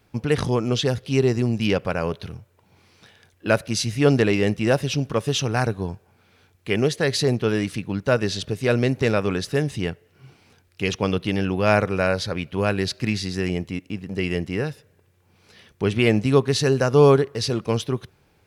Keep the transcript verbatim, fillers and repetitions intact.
complejo no se adquiere de un día para otro. La adquisición de la identidad es un proceso largo, que no está exento de dificultades, especialmente en la adolescencia, que es cuando tienen lugar las habituales crisis de identidad. Pues bien, digo que es el dador, es el constructor,